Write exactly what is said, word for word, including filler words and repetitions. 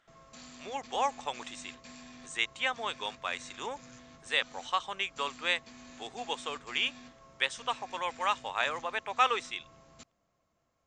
মোৰ বৰ খং উঠিছিল যেতিয়া মই গম পাইছিলোঁ যে প্ৰশাসনিক দলটোৱে বহু বছৰ ধৰি পেচোতাসকলৰ পৰা সহায়ৰ বাবে টকা লৈছিল।